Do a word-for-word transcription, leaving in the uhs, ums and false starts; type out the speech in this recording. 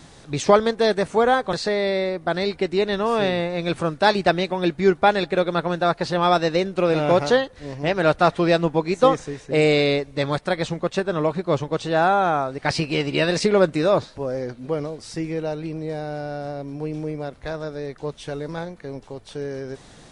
visualmente desde fuera, con ese panel que tiene, ¿no? Sí. Eh, en el frontal y también con el Pure Panel, creo que me comentabas que se llamaba de dentro del Ajá, coche, uh-huh. eh, me lo he estado estudiando un poquito, sí, sí, sí. Eh, demuestra que es un coche tecnológico, es un coche ya de casi que diría del siglo veintidós. Pues bueno, sigue la línea muy muy marcada de coche alemán, que es un coche de